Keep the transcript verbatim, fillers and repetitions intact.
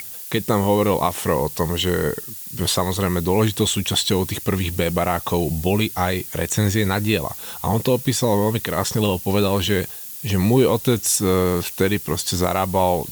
Keď tam hovoril Afro o tom, že samozrejme dôležitou súčasťou tých prvých B-barákov boli aj recenzie na diela. A on to opísal veľmi krásne, lebo povedal, že, že môj otec vtedy proste zarábal